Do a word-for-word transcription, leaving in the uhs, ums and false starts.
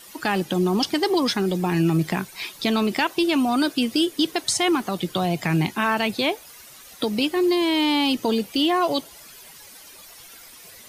Το κάλυπτε ο νόμος και δεν μπορούσαν να τον πάνε νομικά. Και νομικά πήγε μόνο επειδή είπε ψέματα ότι το έκανε. Άραγε τον πήγανε η πολιτεία ότι